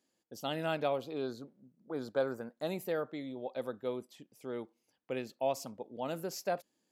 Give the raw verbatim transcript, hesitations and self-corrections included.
It's ninety-nine dollars. It is, it is better than any therapy you will ever go to, through, but it is awesome. But one of the steps